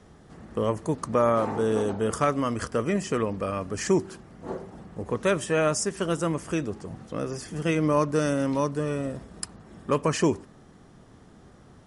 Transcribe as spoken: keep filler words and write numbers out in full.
הרב קוק באחד מהמכתבים שלו, בשו"ת, הוא כותב שהספר הזה מפחיד אותו. זאת אומרת, הספר היא מאוד, מאוד לא פשוט.